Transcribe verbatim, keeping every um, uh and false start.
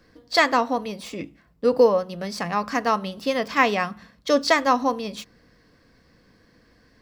站到后面去。如果你们想要看到明天的太阳，就站到后面去。